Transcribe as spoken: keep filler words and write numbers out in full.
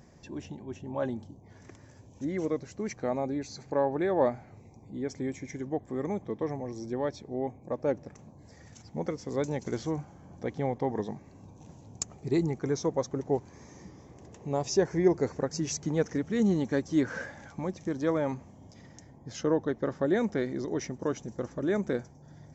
очень-очень маленький. И вот эта штучка, она движется вправо-влево. И если ее чуть-чуть вбок повернуть, то тоже может задевать о протектор. Смотрится заднее колесо таким вот образом. Переднее колесо, поскольку на всех вилках практически нет креплений никаких, мы теперь делаем из широкой перфоленты, из очень прочной перфоленты,